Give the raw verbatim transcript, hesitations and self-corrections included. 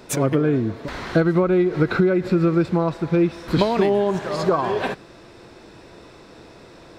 I believe. Everybody, the creators of this masterpiece, Morning, Sean Scott.